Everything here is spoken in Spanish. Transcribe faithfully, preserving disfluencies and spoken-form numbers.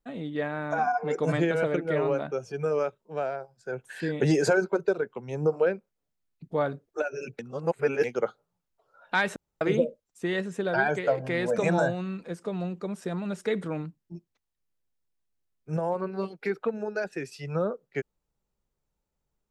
y ya ah, me comentas a ver qué onda. Si no va, va a ser. Sí. Oye, ¿sabes cuál te recomiendo, buen? ¿Cuál? La del que no, no fue el negro. Ah, esa la vi. Sí, esa sí la vi, ah, que, que es como un, es como un, ¿cómo se llama? Un escape room. No, no, no, que es como un asesino que